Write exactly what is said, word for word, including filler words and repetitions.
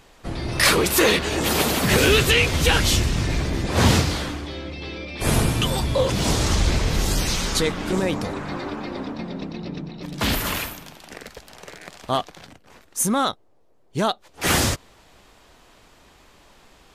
こいつ風神逆チェックメイト。あ、すまん。いや